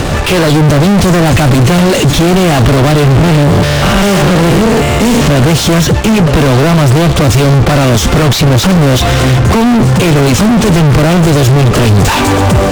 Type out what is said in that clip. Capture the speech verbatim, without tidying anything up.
que el Ayuntamiento de la capital quiere aprobar en pleno para establecer estrategias y programas de actuación para los próximos años con el horizonte temporal de dos mil treinta.